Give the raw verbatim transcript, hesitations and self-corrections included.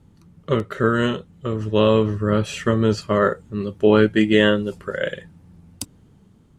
A current of love rushed from his heart, and the boy began to pray.